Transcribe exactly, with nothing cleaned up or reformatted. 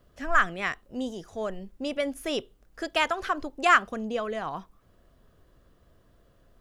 ข้างหลังเนี่ยมีกี่คนมีเป็นสิบคือแกต้องทำทุกอย่างคนเดียวเลยเหรอ